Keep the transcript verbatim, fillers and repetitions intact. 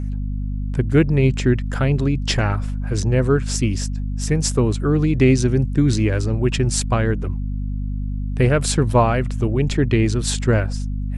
The good-natured, kindly chaff has never ceased since those early days of enthusiasm which inspired them. They have survived the winter days of stress